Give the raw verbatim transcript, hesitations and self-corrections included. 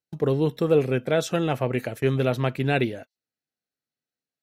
producto del retraso en la fabricación de las maquinarias.